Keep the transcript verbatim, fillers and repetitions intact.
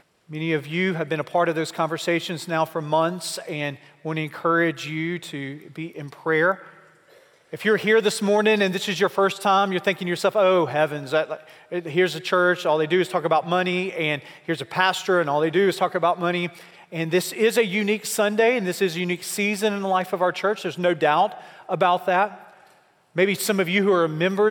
Many of you have been a part of those conversations now for months and want to encourage you to be in prayer. If you're here this morning and this is your first time, you're thinking to yourself, oh, heavens, that, here's a church, all they do is talk about money, and here's a pastor, and all they do is talk about money. And this is a unique Sunday, and this is a unique season in the life of our church. There's no doubt about that. Maybe some of you who are members